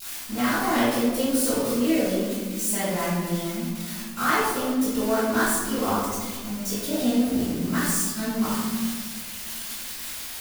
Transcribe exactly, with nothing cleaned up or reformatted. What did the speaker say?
Now that I can think so clearly, said Raggedy, I think the door must be locked, and to get in we must unlock.